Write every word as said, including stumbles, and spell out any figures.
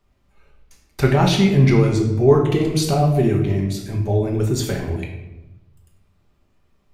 Togashi enjoys board game style video games and bowling with his family.